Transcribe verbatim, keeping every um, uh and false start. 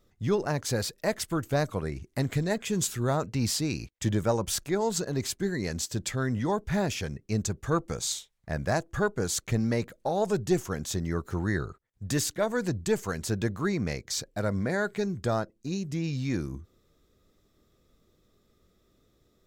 You'll access expert faculty and connections throughout D C to develop skills and experience to turn your passion into purpose. And that purpose can make all the difference in your career. Discover the difference a degree makes at american dot e d u.